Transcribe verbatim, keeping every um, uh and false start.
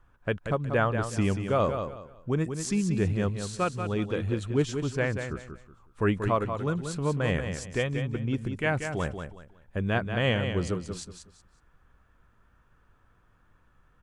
had come down to see him go, when it seemed to him suddenly that his wish was answered, for he caught a glimpse of a man standing beneath a gas lamp, and that man was of the